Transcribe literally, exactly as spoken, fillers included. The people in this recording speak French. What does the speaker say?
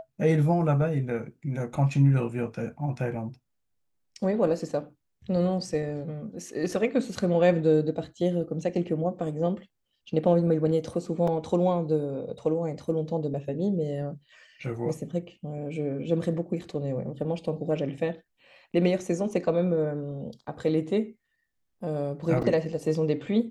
Et ils vont là-bas, ils, euh, ils continuent leur vie en Thaï- en Thaïlande. Oui, voilà, c'est ça. Non, non, c'est euh, c'est c'est vrai que ce serait mon rêve de, de partir comme ça quelques mois, par exemple. Je n'ai pas envie de m'éloigner trop souvent, trop loin de, trop loin et trop longtemps de ma famille, mais, euh, Je mais vois. c'est vrai que euh, je- j'aimerais beaucoup y retourner. Ouais. Vraiment, je t'encourage à le faire. Les meilleures saisons, c'est quand même euh, après l'été, euh, pour Ah éviter oui. la, la saison des pluies.